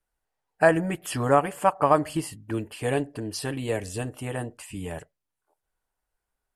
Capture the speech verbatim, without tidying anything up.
Almi d tura i faqeɣ amek i teddunt kra n temsal yerzan tira n tefyar.